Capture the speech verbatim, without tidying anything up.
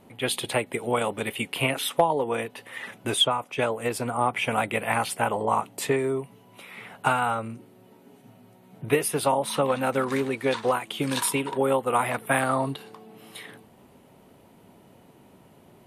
just to take the oil, but if you can't swallow it, the soft gel is an option. I get asked that a lot too. Um, this is also another really good black cumin seed oil that I have found.